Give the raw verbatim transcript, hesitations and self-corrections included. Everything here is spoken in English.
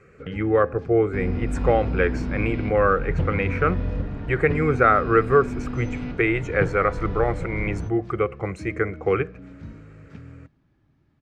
you are proposing it's complex and need more explanation, you can use a reverse squeeze page, as Russell Brunson in his book Dot Com Secret call it.